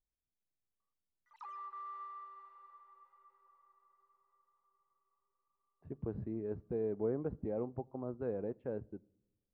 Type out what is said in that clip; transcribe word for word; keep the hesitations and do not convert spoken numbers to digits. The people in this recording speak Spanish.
Sí, pues sí, este, voy a investigar un poco más de derecha, este,